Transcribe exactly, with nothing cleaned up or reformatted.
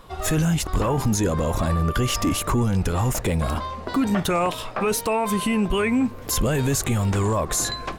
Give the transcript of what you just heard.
Vielleicht brauchen Sie aber auch einen richtig coolen Draufgänger. Guten Tag, was darf ich Ihnen bringen? Zwei Whisky on the Rocks.